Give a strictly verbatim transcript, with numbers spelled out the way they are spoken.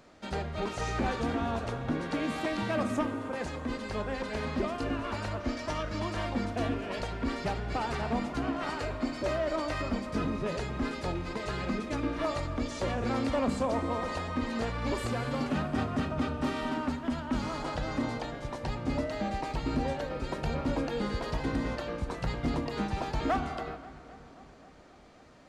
Me puse a llorar. Dicen que los hombres no deben llorar por una mujer que ha pagado mal, pero yo no pude contener mi llanto. Cerrando los ojos me puse a llorar.